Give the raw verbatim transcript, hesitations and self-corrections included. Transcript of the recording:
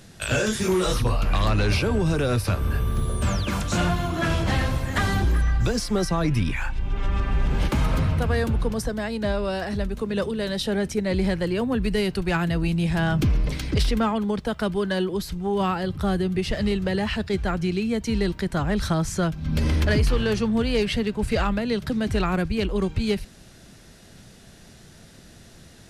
آخر الأخبار على جوهر أف أم. بسمة صعيدية. طبعا يومكم مستمعينا وأهلا بكم إلى أولى نشراتنا لهذا اليوم، والبداية بعناوينها. اجتماع مرتقب الأسبوع القادم بشأن الملاحق التعديلية للقطاع الخاص. رئيس الجمهورية يشارك في أعمال القمة العربية الأوروبية